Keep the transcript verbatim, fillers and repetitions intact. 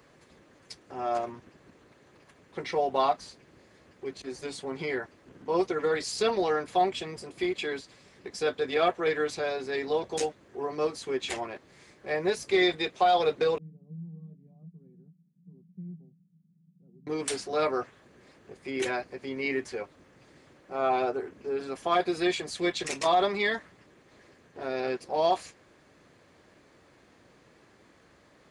um, control box, which is this one here. Both are very similar in functions and features, except that the operators has a local or remote switch on it. And this gave the pilot ability to move this lever if he, uh, if he needed to. Uh, there, there's a five position switch in the bottom here. Uh, it's off.